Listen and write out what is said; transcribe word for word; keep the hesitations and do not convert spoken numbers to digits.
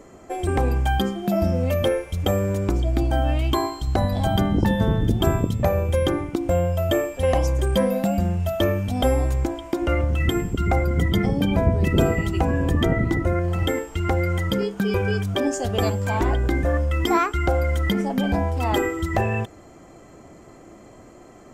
Sabi ng cat? Cat? Sabi ng cat?